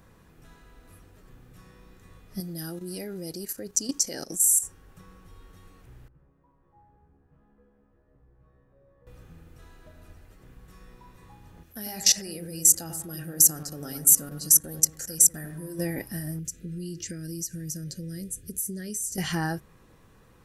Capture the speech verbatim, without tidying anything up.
And now we are ready for details. I actually erased off my horizontal lines, so I'm just going to place my ruler and redraw these horizontal lines. It's nice to have